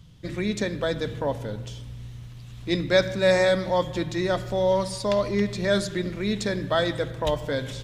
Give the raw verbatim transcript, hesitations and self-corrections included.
written by the prophet. In Bethlehem of Judea, for so it has been written by the prophet,